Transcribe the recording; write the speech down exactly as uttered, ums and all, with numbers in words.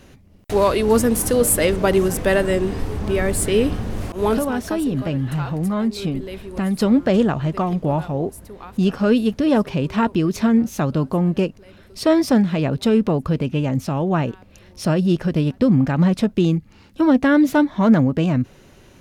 Well, it wasn't still safe, but it was better than D R C. 佢話雖然並唔係好安全，但總比留喺剛果好。而佢亦都有其他表親受到攻擊，相信係由追捕佢哋嘅人所為，所以佢哋亦都唔敢喺出邊，因為擔心可能會俾人。